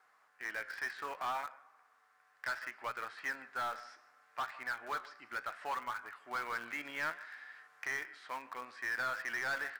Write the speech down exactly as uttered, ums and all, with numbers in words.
el acceso a casi cuatrocientas páginas web y plataformas de juego en línea que son consideradas ilegales